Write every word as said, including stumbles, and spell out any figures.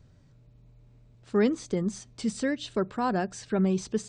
For instance, to search for products from a specific